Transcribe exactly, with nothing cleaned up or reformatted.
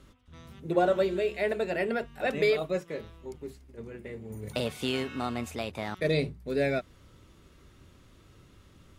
दोबारा भाई भाई एंड में कर एंड में अबे बे वापस कर वो कुछ डबल टाइम हो गया। A few moments later करें हो जाएगा।